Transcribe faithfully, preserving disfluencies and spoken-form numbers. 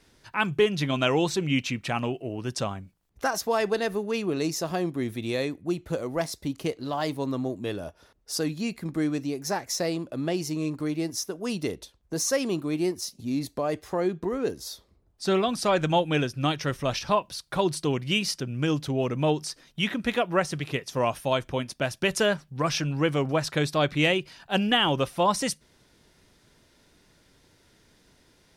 and binging on their awesome YouTube channel all the time. That's why whenever we release a homebrew video, we put a recipe kit live on the Malt Miller, so you can brew with the exact same amazing ingredients that we did. The same ingredients used by pro brewers. So alongside the Malt Miller's nitro flushed hops, cold stored yeast and milled to order malts, you can pick up recipe kits for our Five Points Best Bitter, Russian River West Coast I P A, and now the fastest